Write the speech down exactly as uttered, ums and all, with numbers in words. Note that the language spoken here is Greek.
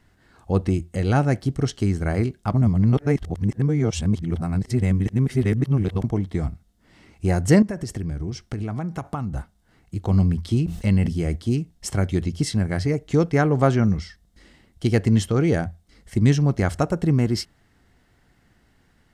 ότι Ελλάδα, Κύπρος και Ισραήλ απονεμονίνονται των πολιτιών. Η ατζέντα της τριμερούς περιλαμβάνει τα πάντα. Οικονομική, ενεργειακή, στρατιωτική συνεργασία και ό,τι άλλο βάζει ο νους. Και για την ιστορία, θυμίζουμε ότι αυτά τα τριμερή